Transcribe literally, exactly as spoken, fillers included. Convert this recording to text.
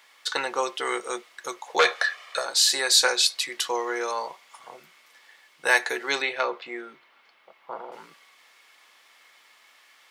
just going to go through a, a quick uh, C S S tutorial um, that could really help you um,